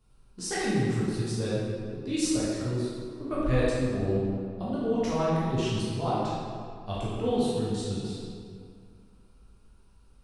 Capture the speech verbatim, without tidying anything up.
The second difference is then that these spectacles were prepared to be worn under more dry conditions of light, outdoors for instance.